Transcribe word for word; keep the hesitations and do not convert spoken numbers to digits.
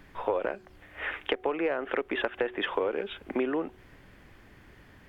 χώρα και πολλοί άνθρωποι σε αυτές τις χώρες μιλούν